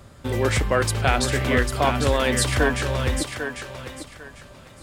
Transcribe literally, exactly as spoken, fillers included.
The worship arts pastor here at Copper Alliance Church.